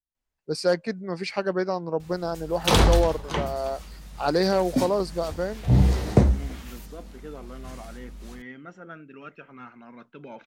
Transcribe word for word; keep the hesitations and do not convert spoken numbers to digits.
بس اكيد مفيش حاجه بعيده عن ربنا، يعني الواحد يدور آه عليها وخلاص بقى، فاهم؟ بالظبط كده، الله ينور عليك. ومثلا دلوقتي احنا احنا هنرتبه